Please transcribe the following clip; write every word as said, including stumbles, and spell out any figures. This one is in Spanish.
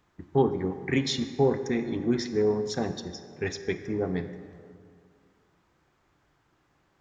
Podio, Richie Porte y Luis León Sánchez, respectivamente.